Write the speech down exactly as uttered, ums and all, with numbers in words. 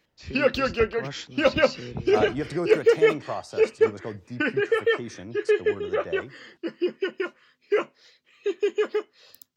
Yuck, yuck, yuck, yuck, yuck, yuck. Uh, you have to go through a tanning process to do what's called deputrification. It's the word of the day.